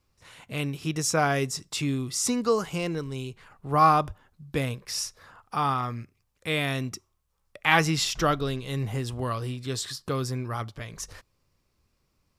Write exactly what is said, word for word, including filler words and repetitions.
and he decides to single-handedly rob banks. Um, and as he's struggling in his world, he just goes and robs banks.